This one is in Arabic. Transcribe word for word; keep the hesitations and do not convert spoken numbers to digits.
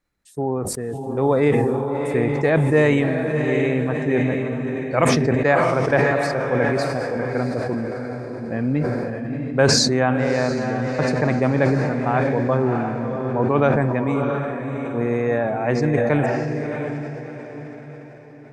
في في في اللي هو ايه، في اكتئاب دايم، إيه ما ت- ما تعرفش ترتاح ولا تريح نفسك ولا جسمك ولا الكلام ده كله. فاهمني؟ بس يعني هي المحادثة كانت جميلة جدا معاك والله، والموضوع ده كان جميل، وعايزين نتكلم